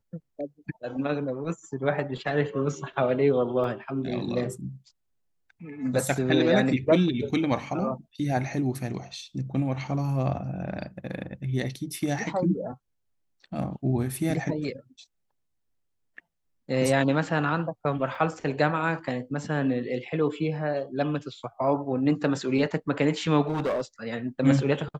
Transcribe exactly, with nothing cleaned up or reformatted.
دماغنا بص، الواحد مش عارف يبص حواليه، والله الحمد اه والله لله. العظيم. بس بس ب- خلي بالك، يعني بجد. لكل لكل مرحلة اه، فيها الحلو وفيها الوحش. لكل مرحلة آه، آه، هي أكيد فيها دي حكمة. حقيقة. اه، وفيها دي الحلو وفيها حقيقة. الوحش. آه، بس يعني مثلا عندك في مرحلة الجامعة كانت مثلا ال- الحلو فيها لمة الصحاب، وإن أنت مسؤولياتك ما كانتش موجودة أصلا، يعني أنت مم. مسؤولياتك